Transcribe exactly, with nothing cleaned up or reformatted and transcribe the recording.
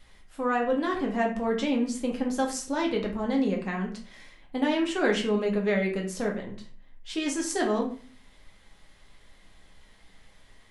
For I would not have had poor James think himself slighted upon any account, and I am sure she will make a very good servant. She is a civil,